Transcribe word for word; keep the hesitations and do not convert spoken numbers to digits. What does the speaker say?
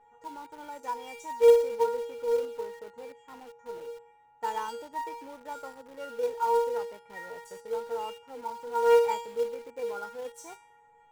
অর্থ মন্ত্রণালয় জানিয়েছে, দেশে বৈদেশিক ঋণ পরিশোধের সামর্থ্য নেই। তারা আন্তর্জাতিক মুদ্রা তহবিলের বেল আউটের অপেক্ষায় রয়েছে। শ্রীলঙ্কার অর্থ মন্ত্রণালয়ের এক বিবৃতিতে বলা হয়েছে,